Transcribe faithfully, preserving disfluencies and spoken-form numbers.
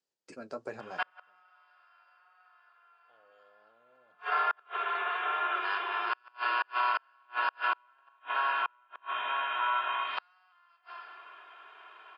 ที่มันต้องไปทำอะไร